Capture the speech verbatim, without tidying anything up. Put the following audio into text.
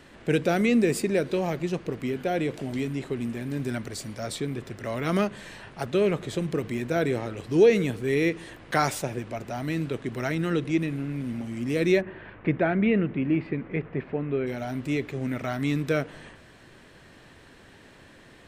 pero también decirle a todos aquellos propietarios, como bien dijo el intendente en la presentación de este programa, a todos los que son propietarios, a los dueños de casas, departamentos, que por ahí no lo tienen en una inmobiliaria, que también utilicen este fondo de garantía, que es una herramienta